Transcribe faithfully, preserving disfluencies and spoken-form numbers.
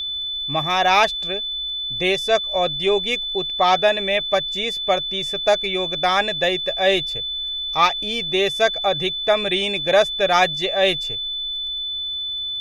महाराष्ट्र, देशक औद्योगिक उत्पादनमे पच्चीस प्रतिशतक योगदान दैत अछि आ ई देशक अधिकतम ऋणग्रस्त राज्य अछि।